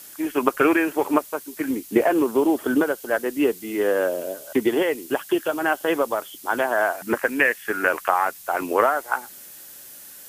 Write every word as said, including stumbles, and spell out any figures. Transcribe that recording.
يوسف بكالوريا فوق خمسطاش بالمئة، لانه ظروف المدرسه الاعداديه بسيدي الهاني الحقيقه معناها صعيبه برشا، معناها ما ثماش القاعات تاع المرافعه.